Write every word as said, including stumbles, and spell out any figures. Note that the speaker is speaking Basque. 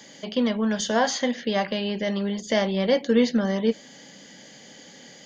Berarekin egun osoa selfieak egiten ibiltzeari ere turismo deritziote.